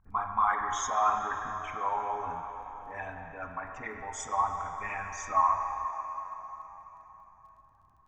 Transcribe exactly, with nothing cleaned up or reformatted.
my mind was so under control, and, and uh, my table saw and my band saw.